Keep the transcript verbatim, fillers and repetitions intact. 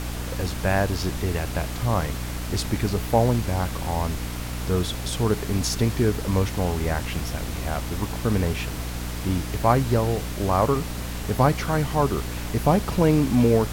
as bad as it did at that time is because of falling back on those sort of instinctive emotional reactions that we have, the recrimination, the if I yell louder, if I try harder, if I cling more